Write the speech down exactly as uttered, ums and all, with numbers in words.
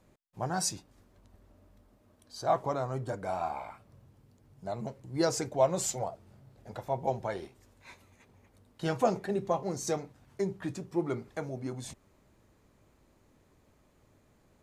manasi sa akwara no jaga na no wiase kwa no so a enkafa bompa ye kiemfa nkanipa ho nsem enkriti problem emobi abusu